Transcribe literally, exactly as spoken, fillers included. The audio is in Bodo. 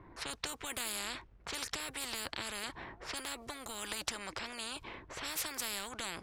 सतपदाया चिल्का बिलो आरो सोनाब बंग लैथो मोखांनि सा सानजायाव दं।